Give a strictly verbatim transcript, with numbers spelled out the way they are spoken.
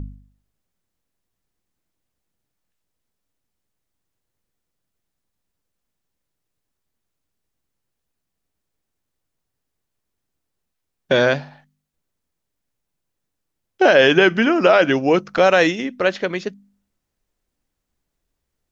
É. É, ele é bilionário. O outro cara aí praticamente